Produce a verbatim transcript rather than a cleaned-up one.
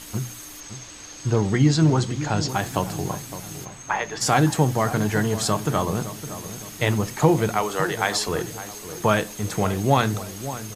The reason was because I felt alone. I had decided to embark on a journey of self-development, and with COVID, I was already isolated. But in twenty-one,